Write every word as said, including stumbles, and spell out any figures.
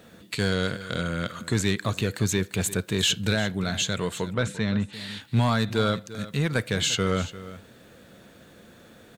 A közé, aki a középkeztetés drágulásáról fog beszélni, majd érdekes